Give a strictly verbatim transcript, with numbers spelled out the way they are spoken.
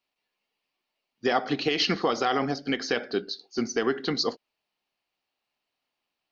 Their application for asylum has been accepted, since they are victims of